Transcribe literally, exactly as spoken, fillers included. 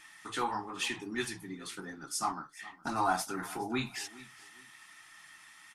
over and we're going to shoot the music videos for the end of the summer in the last three or four weeks.